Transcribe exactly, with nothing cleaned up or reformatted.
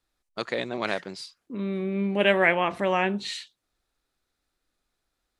Okay, and then what happens? Mm, whatever I want for lunch.